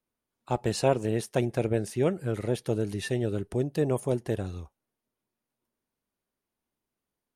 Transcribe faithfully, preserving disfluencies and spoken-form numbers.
A pesar de esta intervención, el resto del diseño del puente no fue alterado.